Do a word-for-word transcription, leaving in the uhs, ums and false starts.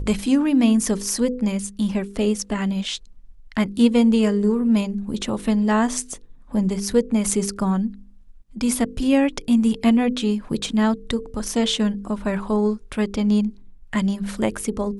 The few remains of sweetness in her face vanished, and even the allurement which often lasts when the sweetness is gone, disappeared in the energy which now took possession of her whole threatening and inflexible